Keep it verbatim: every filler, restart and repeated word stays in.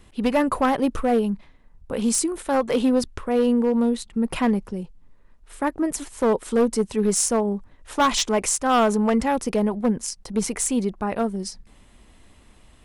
He began quietly praying, but he soon felt that he was praying almost mechanically. Fragments of thought floated through his soul, flashed like stars and went out again at once to be succeeded by others.